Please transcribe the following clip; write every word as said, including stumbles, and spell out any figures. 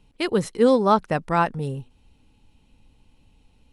It was ill luck that brought me.